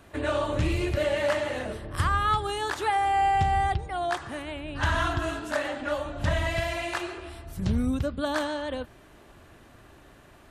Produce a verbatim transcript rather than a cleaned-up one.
No evil. I will dread no pain. I will dread no pain. Through the blood of